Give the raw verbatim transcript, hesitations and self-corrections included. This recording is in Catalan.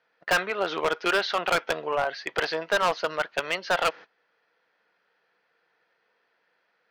En canvi, les obertures són rectangulars i presenten els emmarcaments arrebossats.